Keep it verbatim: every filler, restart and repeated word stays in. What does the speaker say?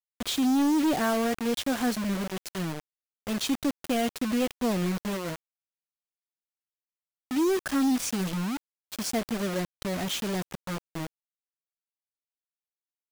But she knew the hour at which her husband would return, and she took care to be at home in her work. "You will come and see him?" she said to the rector as she left the apartment.